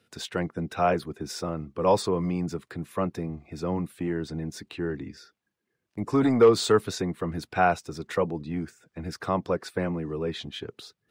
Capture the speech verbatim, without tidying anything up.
to strengthen ties with his son, but also a means of confronting his own fears and insecurities, including those surfacing from his past as a troubled youth and his complex family relationships.